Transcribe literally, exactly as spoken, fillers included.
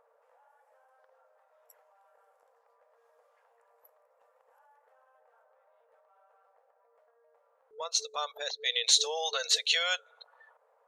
Once the pump has been installed and secured,